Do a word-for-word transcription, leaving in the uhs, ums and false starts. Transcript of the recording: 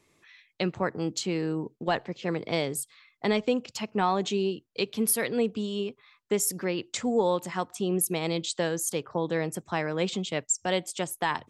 important to what procurement is. And I think technology, it can certainly be this great tool to help teams manage those stakeholder and supplier relationships, but it's just that.